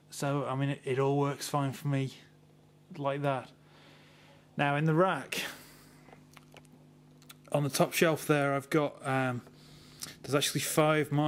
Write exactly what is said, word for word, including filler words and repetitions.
So, I mean, it, it all works fine for me like that. Now, in the rack, on the top shelf there, I've got, um, there's actually five